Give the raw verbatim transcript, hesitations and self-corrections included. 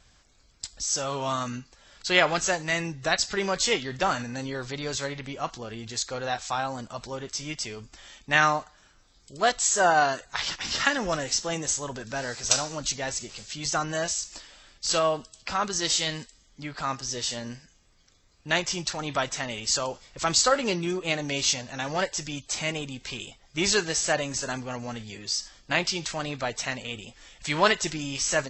So um, so yeah, once that, and then that's pretty much it. You're done, and then your video is ready to be uploaded. You just go to that file and upload it to YouTube. Now, let's. Uh, I, I kind of want to explain this a little bit better because I don't want you guys to get confused on this. So composition, new composition, nineteen twenty by ten eighty. So if I'm starting a new animation and I want it to be ten eighty p, these are the settings that I'm going to want to use. nineteen twenty by ten eighty. If you want it to be seven